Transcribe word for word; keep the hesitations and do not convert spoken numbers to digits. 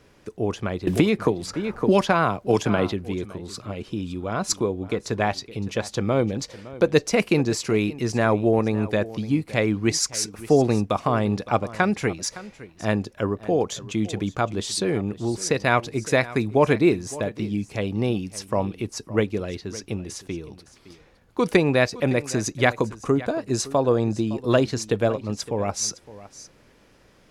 The automated vehicles. What are automated vehicles, I hear you ask? Well, we'll get to that in just a moment. But the tech industry is now warning that the U K risks falling behind other countries. And a report due to be published soon will set out exactly what it is that the U K needs from its regulators in this field. Good thing that M L E X's Jakob Krupa is following the latest developments for us.